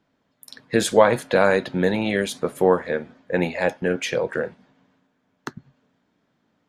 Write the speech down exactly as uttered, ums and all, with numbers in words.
His wife died many years before him, and he had no children.